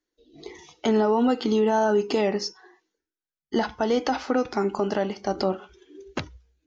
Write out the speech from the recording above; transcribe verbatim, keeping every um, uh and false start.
En la bomba equilibrada Vickers, las paletas frotan contra el estator.